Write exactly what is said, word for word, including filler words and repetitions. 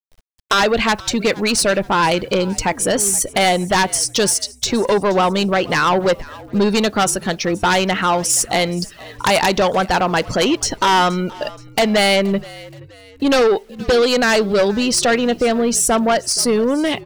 I would have to get recertified in Texas, and that's just too overwhelming right now with moving across the country, buying a house, and I, I don't want that on my plate. Um, and then, you know, Billy and I will be starting a family somewhat soon,